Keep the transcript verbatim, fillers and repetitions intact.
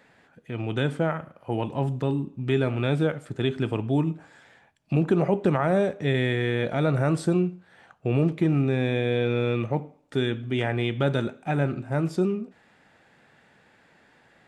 مدافع هو الافضل بلا منازع في تاريخ ليفربول. ممكن نحط معاه آه، ألان هانسن، وممكن آه، نحط يعني بدل ألان هانسن